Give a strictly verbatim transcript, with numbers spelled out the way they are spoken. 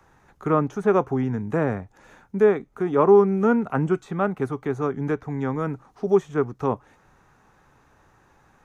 그런 추세가 보이는데 근데 그 여론은 안 좋지만 계속해서 윤 대통령은 후보 시절부터